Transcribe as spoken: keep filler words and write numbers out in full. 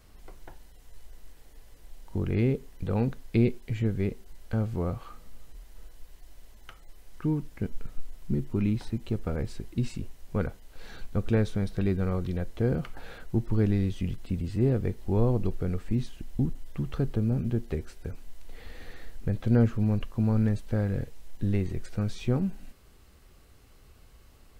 Coller, donc, et je vais avoir toutes mes polices qui apparaissent ici. Voilà. Donc là, elles sont installées dans l'ordinateur. Vous pourrez les utiliser avec Word, OpenOffice ou tout traitement de texte. Maintenant, je vous montre comment on installe les extensions.